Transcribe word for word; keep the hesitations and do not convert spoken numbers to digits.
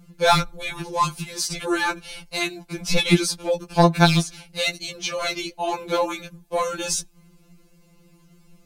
that we would love for you to stick around and continue to support the podcast and enjoy the ongoing bonus